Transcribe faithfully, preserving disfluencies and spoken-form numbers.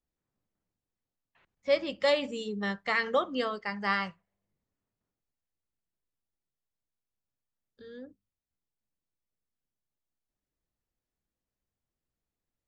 Thế thì cây gì mà càng đốt nhiều thì càng dài? Ừ.